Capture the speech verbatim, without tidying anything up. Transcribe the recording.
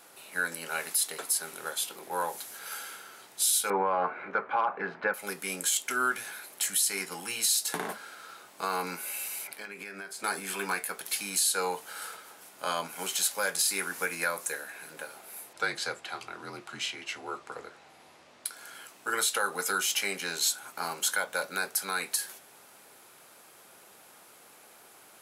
here in the United States and the rest of the world. So uh, the pot is definitely being stirred, to say the least. Um, and again, that's not usually my cup of tea, so um, I was just glad to see everybody out there. And uh, thanks, F-Town. I really appreciate your work, brother. We're going to start with Earth's Changes, um, Scott dot net tonight.